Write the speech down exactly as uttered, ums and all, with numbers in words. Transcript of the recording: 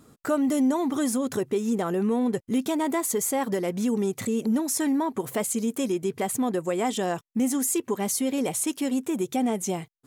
Comme de nombreux autres pays dans le monde, le Canada se sert de la biométrie non seulement pour faciliter les déplacements de voyageurs, mais aussi pour assurer la sécurité des Canadiens.